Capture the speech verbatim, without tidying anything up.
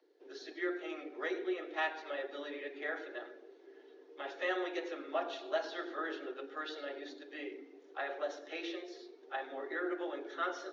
The severe pain greatly impacts my ability to care for them. My family gets a much lesser version of the person I used to be. I have less patience, I'm more irritable and constantly